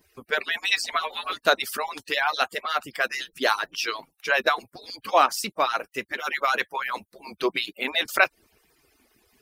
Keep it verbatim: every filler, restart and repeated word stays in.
per l'ennesima volta di fronte alla tematica del viaggio, cioè da un punto A si parte per arrivare poi a un punto B, e nel frattempo